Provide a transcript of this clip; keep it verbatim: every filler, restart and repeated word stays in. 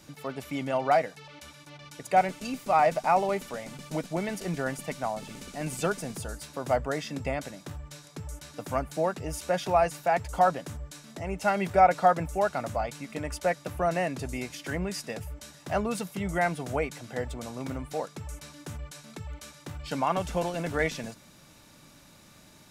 for the female rider. It's got an E five alloy frame with women's endurance technology and Zertz inserts for vibration dampening. The front fork is specialized Fact carbon. Anytime you've got a carbon fork on a bike, you can expect the front end to be extremely stiff and lose a few grams of weight compared to an aluminum fork. Shimano Total Integration is